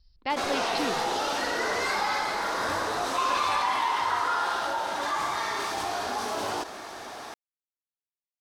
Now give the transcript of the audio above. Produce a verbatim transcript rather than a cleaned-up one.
Bad place too.